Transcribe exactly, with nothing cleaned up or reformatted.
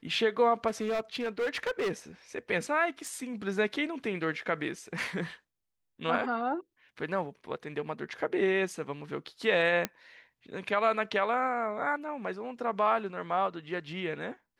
E chegou uma paciente, ela tinha dor de cabeça. Você pensa, ai, que simples, né? Quem não tem dor de cabeça? Não é? Aham. Falei, não, vou atender uma dor de cabeça, vamos ver o que que é. Naquela, naquela, ah, não, mas é um trabalho normal do dia a dia, né?